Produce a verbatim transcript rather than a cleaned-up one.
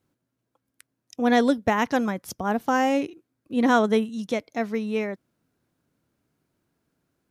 when I look back on my Spotify, you know how they you get every year